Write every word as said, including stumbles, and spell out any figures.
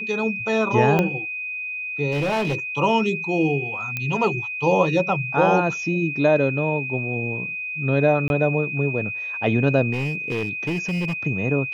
que era un Ya. perro que era electrónico, a mí no me gustó, a ella Ah, tampoco. sí, claro, no, como no era, no era muy, muy bueno. Hay uno también, el, creo que son de los primeros,